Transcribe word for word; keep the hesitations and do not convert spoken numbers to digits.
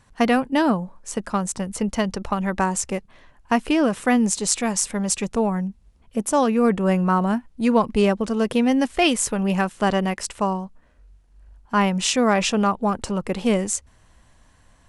"I don't know," said Constance, intent upon her basket. "I feel a friend's distress for Mister Thorne." "It's all your doing, mamma. You won't be able to look him in the face when we have Fleda next fall." "I am sure I shall not want to look at his."